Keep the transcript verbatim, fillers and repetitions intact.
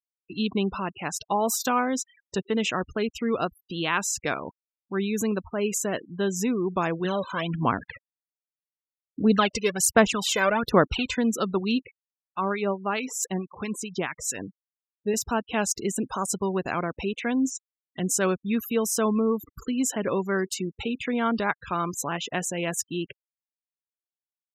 the Evening Podcast All-Stars to finish our playthrough of Fiasco. We're using the playset The Zoo by Will Hindmark. We'd like to give a special shout-out to our patrons of the week, Ariel Weiss and Quincy Jackson. This podcast isn't possible without our patrons, and so if you feel so moved, please head over to patreon.com slash sasgeek